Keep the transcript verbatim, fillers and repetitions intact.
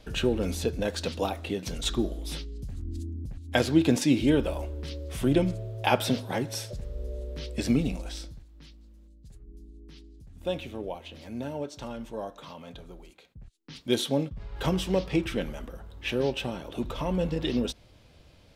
Children sit next to black kids in schools. As we can see here though, freedom, absent rights, is meaningless. Thank you for watching, and now it's time for our comment of the week. This one comes from a Patreon member, Cheryl Child, who commented in response